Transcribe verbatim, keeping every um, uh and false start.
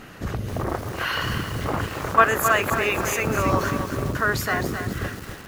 what it's like being single person.